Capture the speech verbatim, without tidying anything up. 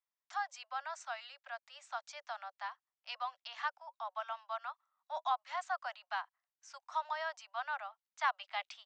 ସୁସ୍ଥ ଜୀବନଶୈଳୀ ପ୍ରତି ସଚେତନତା ଏବଂ ଏହାକୁ ଅବଲମ୍ବନ ଓ ଅଭ୍ୟାସ କରିବା ସୁଖମୟ ଜୀବନର ଚାବିକାଠି।